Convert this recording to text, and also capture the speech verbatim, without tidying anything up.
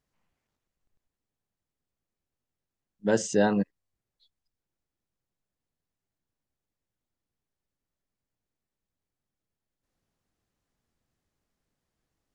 بس يعني